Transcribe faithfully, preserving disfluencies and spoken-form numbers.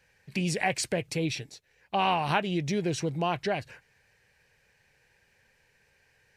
these expectations. Oh, how do you do this with mock drafts?